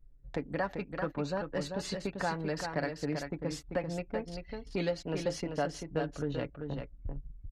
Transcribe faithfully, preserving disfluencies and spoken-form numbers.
gràfic proposat especificant les característiques tècniques i les necessitats del projecte.